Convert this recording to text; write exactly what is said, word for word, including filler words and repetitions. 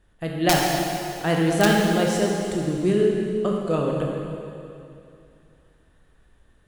At last, I resigned myself to the will of God.